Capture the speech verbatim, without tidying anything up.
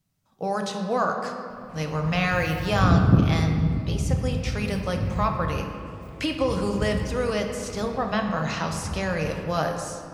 or to work. They were married young and basically treated like property. People who lived through it still remember how scary it was.